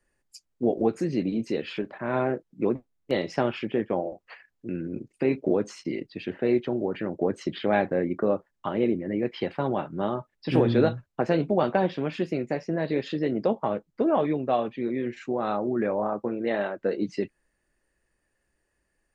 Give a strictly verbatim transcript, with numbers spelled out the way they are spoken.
我我自己理解是它有点像是这种，嗯，非国企，就是非中国这种国企之外的一个行业里面的一个铁饭碗吗？就是我觉得嗯好像你不管干什么事情，在现在这个世界，你都好都要用到这个运输啊、物流啊、供应链啊的一些